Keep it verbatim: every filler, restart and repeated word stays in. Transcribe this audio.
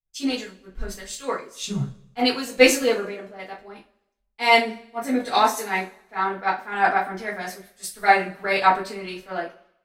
teenagers would post their stories. Sure. And it was basically a verbatim play at that point. And once I moved to Austin, I found about found out about Frontier Fest, which just provided a great opportunity for like